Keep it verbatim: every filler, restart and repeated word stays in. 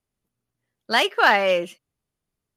Likewise.